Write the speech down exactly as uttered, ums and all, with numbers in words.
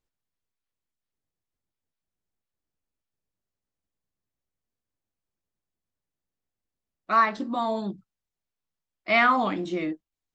Ai, que bom. É aonde?